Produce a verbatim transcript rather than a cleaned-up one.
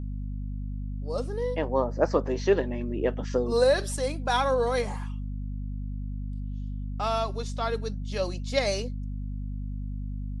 Wasn't it? It was. That's what they should have named the episode. Lip Sync Battle Royale. Uh, which started with Joey J